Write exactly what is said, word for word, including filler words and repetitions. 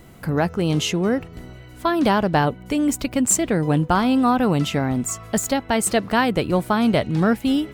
Correctly insured? Find out about things to consider when buying auto insurance, a step-by-step guide that you'll find at murphy